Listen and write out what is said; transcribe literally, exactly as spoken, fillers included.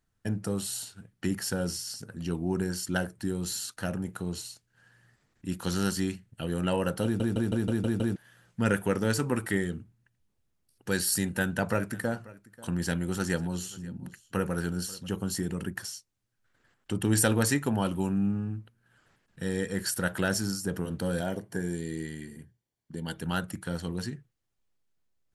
Alimentos, pizzas, yogures, lácteos, cárnicos y cosas así. Había un laboratorio. Me recuerdo eso porque, pues, sin tanta práctica, con mis amigos hacíamos preparaciones, yo considero ricas. ¿Tú tuviste algo así, como algún eh, extra clases de pronto de arte, de, de matemáticas o algo así?